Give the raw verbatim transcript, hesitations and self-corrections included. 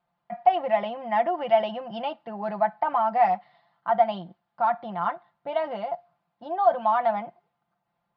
கட்டை விரலையும் நடு விரலையும் இணைத்து ஒரு வட்டமாக அதனை காட்டினான். பிறகு இன்னொரு மாணவன்